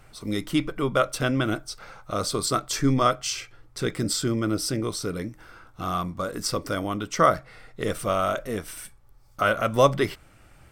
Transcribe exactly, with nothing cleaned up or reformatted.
So I'm going to keep it to about ten minutes, uh, so it's not too much to consume in a single sitting, um, but it's something I wanted to try. If uh, if I, I'd love to